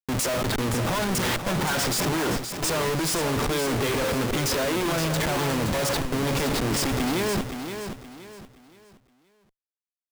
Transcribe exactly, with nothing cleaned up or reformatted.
itself between components and passes through. So this will include data from the P C I E lanes traveling on the bus to communicate to the C P U,